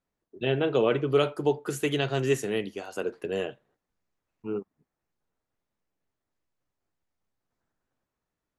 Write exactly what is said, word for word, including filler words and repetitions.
ね、なんか割とブラックボックス的な感じですよね、リハーサルってね。うん。